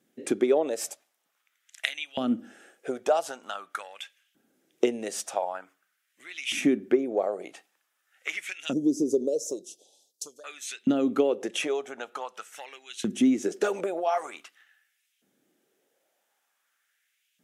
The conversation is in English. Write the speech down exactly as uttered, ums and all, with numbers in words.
To be honest, anyone who doesn't know God in this time really should be worried. Even though this is a message to those that know God, the children of God, the followers of Jesus. Don't be worried.